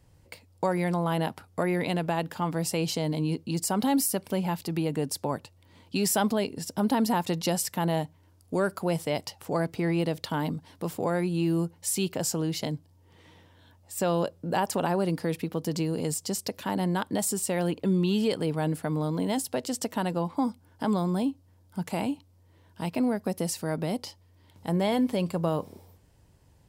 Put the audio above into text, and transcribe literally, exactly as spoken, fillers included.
or you're in a lineup, or you're in a bad conversation, and you, you sometimes simply have to be a good sport. You simply, sometimes have to just kind of work with it for a period of time before you seek a solution. So that's what I would encourage people to do, is just to kind of not necessarily immediately run from loneliness, but just to kind of go, huh, I'm lonely. Okay, I can work with this for a bit. And then think about,